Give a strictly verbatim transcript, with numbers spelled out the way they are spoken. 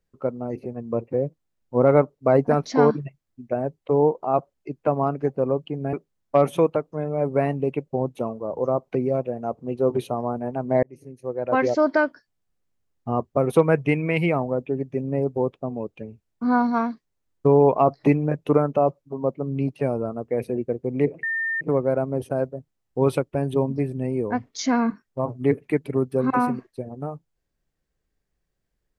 करना इसी नंबर पे। और अगर बाई चांस अच्छा। कोई नहीं मिलता है तो आप इतना मान के चलो कि मैं परसों तक में मैं वैन लेके पहुंच जाऊंगा, और आप तैयार रहना, अपने जो भी सामान है ना, मेडिसिन वगैरह भी आप। परसों तक? हाँ, परसों मैं दिन में ही आऊंगा क्योंकि दिन में ये बहुत कम होते हैं। हाँ हाँ। तो आप दिन में तुरंत आप मतलब नीचे आ जाना कैसे भी करके, लिफ्ट वगैरह में शायद हो सकता है zombies नहीं हो। अच्छा। तो आप लिफ्ट के थ्रू जल्दी से हाँ। नीचे आना।